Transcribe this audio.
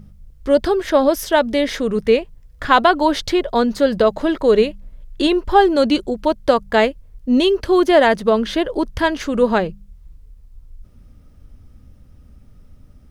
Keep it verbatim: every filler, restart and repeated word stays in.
প্রথম সহস্রাব্দের শুরুতে, খাবা গোষ্ঠীর অঞ্চল দখল করে ইম্ফল নদী উপত্যকায় নিংথৌজা রাজবংশের উত্থান শুরু হয়।